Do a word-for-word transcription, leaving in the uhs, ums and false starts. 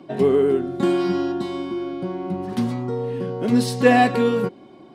bird and the stack of